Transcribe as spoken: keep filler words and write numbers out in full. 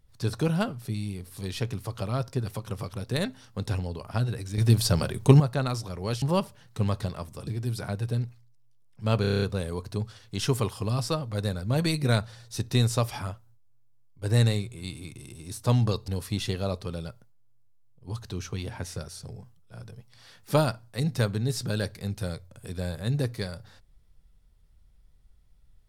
تذكرها في في شكل فقرات كده، فقرة فقرتين وانتهى الموضوع. هذا الاكزيكتيف سمري. كل ما كان أصغر وأشرف كل ما كان أفضل. الاكزيكتيفز عادة ما بيضيع وقته، يشوف الخلاصة بعدين ما بيقرأ ستين صفحة بعدين يستنبط إنه في شيء غلط ولا لا. وقته شوية حساس هو الآدمي. فأنت بالنسبة لك أنت إذا عندك